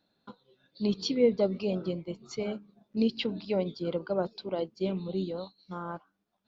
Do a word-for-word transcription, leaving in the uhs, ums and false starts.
n'icy'ibiyobyabwenge ndetse n'icy'ubwiyongere bw'abaturage muri iyo ntara